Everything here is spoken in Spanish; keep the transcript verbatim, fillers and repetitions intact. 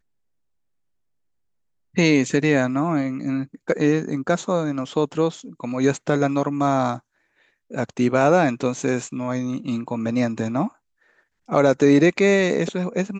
Sí, sería, ¿no? En, en, ca- eh, en caso de nosotros, como ya está la norma activada, entonces no hay inconveniente, ¿no? Ahora, te diré que eso es, es